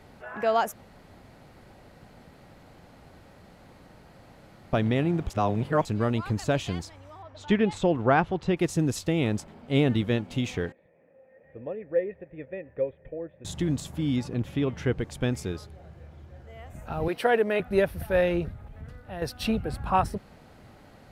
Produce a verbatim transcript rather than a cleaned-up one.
Go lots. By manning the stalling here and running concessions, students sold raffle tickets in the stands and event t-shirts. The money raised at the event goes towards the students' fees and field trip expenses. Uh, we try to make the F F A as cheap as possible.